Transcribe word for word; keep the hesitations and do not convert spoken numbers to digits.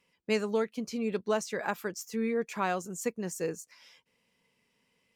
May the Lord continue to bless your efforts through your trials and sicknesses.